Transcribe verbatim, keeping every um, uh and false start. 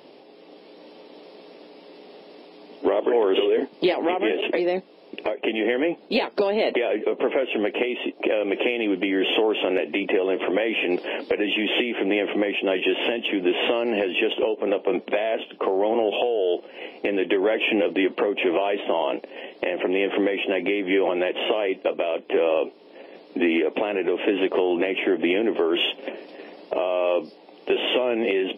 Robert, are you still there? Yeah, Robert, yes. Are you there? Uh, can you hear me? Yeah, go ahead. Yeah, uh, Professor McCasey, uh, McCaney would be your source on that detailed information. But as you see from the information I just sent you, the sun has just opened up a vast coronal hole in the direction of the approach of Ison. And from the information I gave you on that site about uh, the planetophysical nature of the universe, uh, the sun is